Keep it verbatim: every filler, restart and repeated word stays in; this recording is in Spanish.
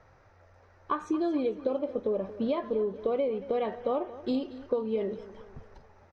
Ha sido director de fotografía, productor, editor, actor y co-guionista.